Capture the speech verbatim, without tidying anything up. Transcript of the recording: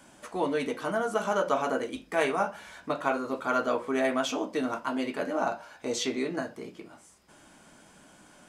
服を脱いで必ず肌と肌でいっかいは、まあ、体と体を触れ合いましょうっていうのがアメリカでは主流になっていきます。